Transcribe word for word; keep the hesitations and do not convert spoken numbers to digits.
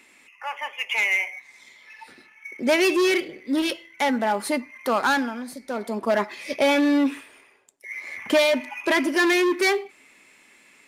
Cosa succede? Devi dirgli... Eh, bravo, si è tolto. Ah no, non si è tolto ancora. Ehm, che praticamente